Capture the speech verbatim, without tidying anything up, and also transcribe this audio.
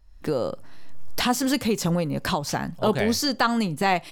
个他是不是可以成为你的靠山， okay. 而不是当你在